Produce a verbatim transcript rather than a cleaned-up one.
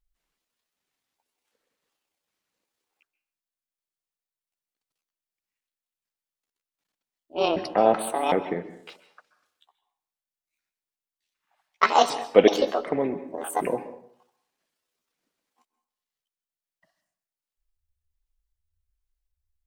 Hm, Ach so, ja. okay. Ach echt? Bei der Okay, kann man das ist das. noch.